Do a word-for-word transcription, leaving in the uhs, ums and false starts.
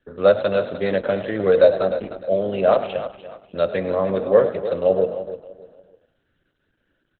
We're blessed enough to be in a country where that's not the only option. Nothing wrong with work. It's a noble